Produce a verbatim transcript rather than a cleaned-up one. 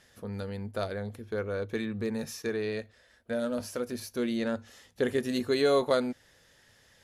fondamentale anche per, per il benessere della nostra testolina, perché ti dico io quando